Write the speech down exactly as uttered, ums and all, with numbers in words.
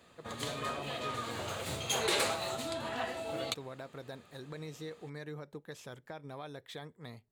પરંતુ વડાપ્રધાન એલ્બનીઝીએ ઉમેર્યું હતું કે સરકાર નવા લક્ષ્યાંકને